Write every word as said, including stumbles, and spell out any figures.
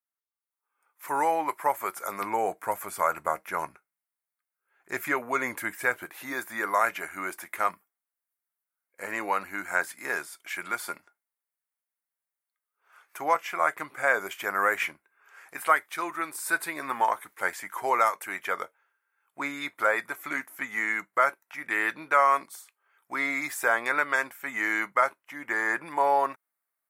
For all the prophets and the law prophesied about John. If you're willing to accept it, he is the Elijah who is to come. Anyone who has ears should listen. To what shall I compare this generation? It's like children sitting in the marketplace who call out to each other, "We played the flute for you, but you didn't dance. We sang a lament for you, but you didn't mourn."